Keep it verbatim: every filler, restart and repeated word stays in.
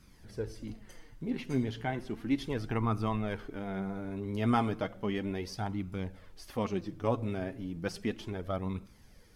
W sesji mieliśmy mieszkańców licznie zgromadzonych. Nie mamy tak pojemnej sali, by stworzyć godne i bezpieczne warunki.